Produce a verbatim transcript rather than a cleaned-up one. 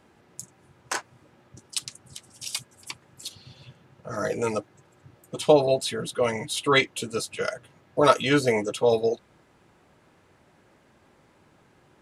Alright, and then the, the twelve volts here is going straight to this jack. We're not using the twelve volt